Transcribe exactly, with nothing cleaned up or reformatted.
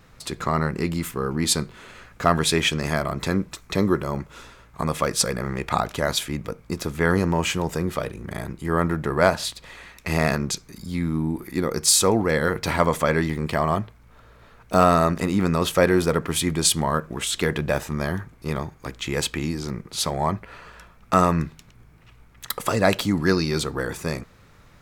to Conor and Iggy for a recent conversation they had on Ten- Tengridome on the Fight Site M M A podcast feed, but it's a very emotional thing, fighting, man. You're under duress, and you, you know, it's so rare to have a fighter you can count on. Um, and even those fighters that are perceived as smart were scared to death in there, you know, like G S Ps and so on. Um, fight I Q really is a rare thing.